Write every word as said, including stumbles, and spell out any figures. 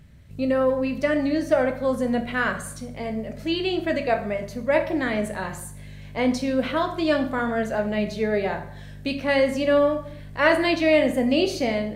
You know, we've done news articles in the past and pleading for the government to recognize us and to help the young farmers of Nigeria. Because, you know, as Nigeria as a nation,